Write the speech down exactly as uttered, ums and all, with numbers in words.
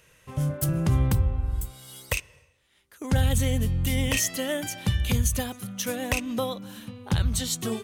Cries in the distance, can't stop the tremble. I'm just a